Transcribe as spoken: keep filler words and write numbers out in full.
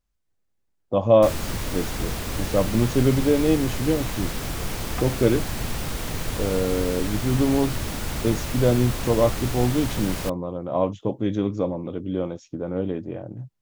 Daha stresli. Mesela bunun sebebi de neymiş biliyor musunuz? Çok garip. Ee, vücudumuz eskiden çok aktif olduğu için insanlar hani avcı toplayıcılık zamanları biliyorsun eskiden öyleydi yani.